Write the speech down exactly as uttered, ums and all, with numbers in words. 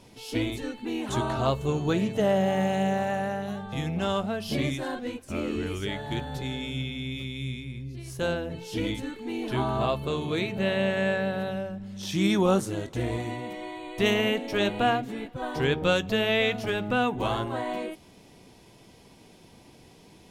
She took me took half a way there. You know her, she's a, a really good teaser. She took, me took half a way there. She was a day, day tripper, tripper, day tripper, one way.